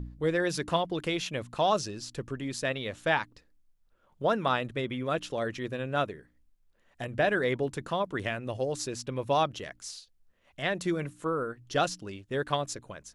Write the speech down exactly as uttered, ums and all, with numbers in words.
where there is a complication of causes to produce any effect. One mind may be much larger than another, and better able to comprehend the whole system of objects, and to infer justly their consequences.